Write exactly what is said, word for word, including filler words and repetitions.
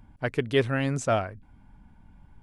I could get her inside.